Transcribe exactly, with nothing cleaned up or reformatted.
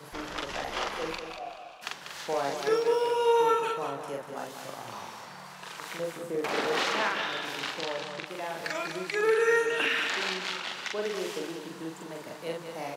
For I think the quality of life for all. It's necessary to work out to get out and do what it is that we can do to make an impact